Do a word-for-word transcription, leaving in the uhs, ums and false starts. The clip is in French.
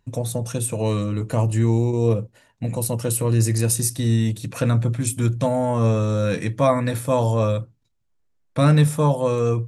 me concentrer sur euh, le cardio, euh, me concentrer sur les exercices qui, qui prennent un peu plus de temps euh, et pas un effort, euh, pas un effort euh,